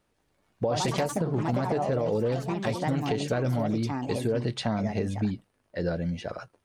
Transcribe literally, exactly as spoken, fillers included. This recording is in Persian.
با شکست حکومت ترائوره اکنون کشور مالی به صورت چند حزبی اداره می شود.